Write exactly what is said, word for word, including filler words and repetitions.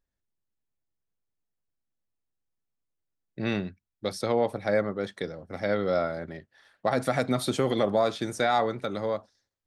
امم بس هو في الحقيقة ما بقاش كده، هو في الحقيقة بيبقى يعني واحد فاحت نفسه شغل أربعة وعشرين ساعة، وانت اللي هو